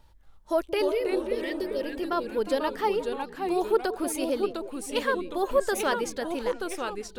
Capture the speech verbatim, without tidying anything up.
ହୋଟେଲରେ ମୁଁ ବରାଦ କରିଥିବା ଭୋଜନ ଖାଇ ବହୁତ ଖୁସି ହେଲି। ଏହା ବହୁତ ସ୍ୱାଦିଷ୍ଟ ଥିଲା।